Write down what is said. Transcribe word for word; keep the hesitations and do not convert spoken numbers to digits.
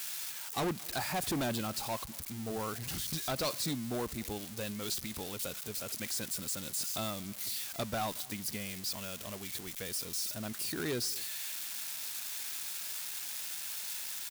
I would I have to imagine I talk more I talk to more people than most people, if that if that makes sense in a sentence, um, about these games on a on a week to week basis, and I'm curious.